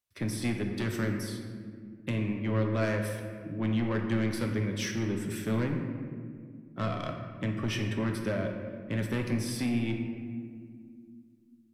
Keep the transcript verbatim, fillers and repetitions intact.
can see the difference in your life when you are doing something that's truly fulfilling uh, and pushing towards that. And if they can see